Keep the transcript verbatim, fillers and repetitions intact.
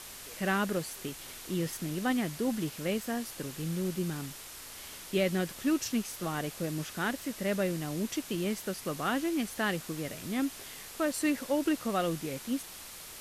hrabrosti i osnivanja dubljih veza s drugim ljudima. Jedna od ključnih stvari koje muškarci trebaju naučiti jest oslobađanje starih uvjerenja koja su ih oblikovala u djetinjstvu